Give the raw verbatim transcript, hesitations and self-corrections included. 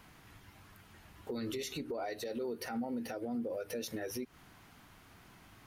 گنجشکی با عجله و تمام توان به آتش نزدیک